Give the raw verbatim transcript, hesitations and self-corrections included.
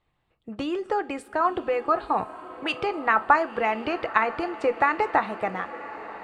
ᱰᱤᱞ ᱫᱚ ᱰᱤᱥᱠᱟᱣᱩᱱᱴ ᱵᱮᱜᱚᱨ ᱦᱚᱸ ᱢᱤᱫᱴᱟᱝ ᱱᱟᱯᱟᱭ ᱵᱨᱮᱱᱰᱮᱰ ᱟᱭᱴᱮᱢ ᱪᱮᱛᱟᱱ ᱨᱮ ᱛᱟᱦᱮᱸ ᱠᱟᱱᱟ ᱾